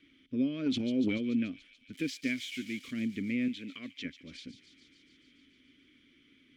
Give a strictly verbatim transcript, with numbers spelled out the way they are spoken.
The law is all well enough, but this dastardly crime demands an object lesson.